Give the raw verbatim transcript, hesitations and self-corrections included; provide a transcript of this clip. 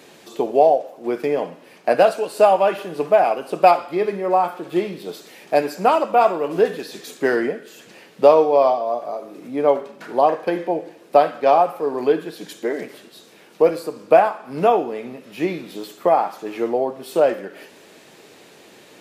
to walk with Him. And that's what salvation is about. It's about giving your life to Jesus. And it's not about a religious experience. Though, uh, you know, a lot of people thank God for religious experiences. But it's about knowing Jesus Christ as your Lord and Savior.